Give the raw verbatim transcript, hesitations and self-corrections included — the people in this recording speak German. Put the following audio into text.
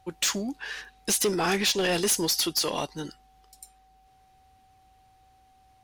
Otoo ist dem magischen Realismus zuzuordnen.